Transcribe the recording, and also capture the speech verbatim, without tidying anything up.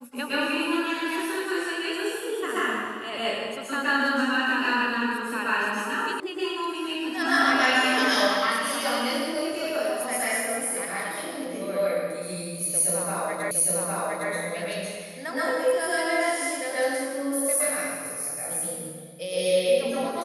Eu Eu vi uma dessas coisas bem assim, sabe. É, você tá dando uma cagada na sua página, não e tem movimento de Não, não, mas aqui não. Aqui é o mesmo do interior, eu confesso pra você. Aqui no interior de de São Paulo, de São Paulo particularmente, não tem câmeras de trânsito nos semáforos, assim. Eh, então